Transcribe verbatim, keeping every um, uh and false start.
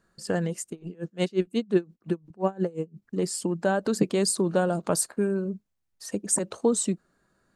C'est en extérieur. Mais j'évite de, de boire les, les sodas, tout ce qui est soda là, parce que c'est c'est trop sucré.